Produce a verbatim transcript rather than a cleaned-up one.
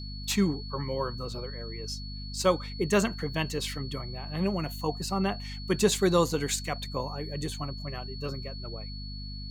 two or more of those other areas. So it doesn't prevent us from doing that. I don't want to focus on that, but just for those that are skeptical, I, I just want to point out it doesn't get in the way.